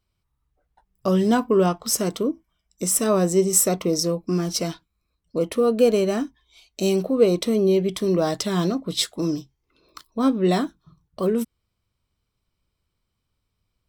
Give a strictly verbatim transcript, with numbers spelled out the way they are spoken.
Olunaku lwakusatu essaawa ziri ssatu ez'okumakya. We twogerera enkuba etonnya ebitundu ataano ku kikumi. Wabula olu